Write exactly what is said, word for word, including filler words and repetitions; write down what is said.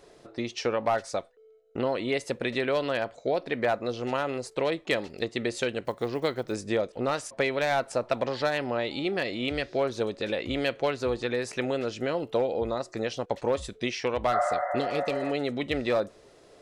тысячу робаксов. Но есть определенный обход, ребят. Нажимаем настройки. Я тебе сегодня покажу, как это сделать. У нас появляется отображаемое имя и имя пользователя. Имя пользователя, если мы нажмем, то у нас, конечно, попросит тысячу робаксов. Но этого мы не будем делать.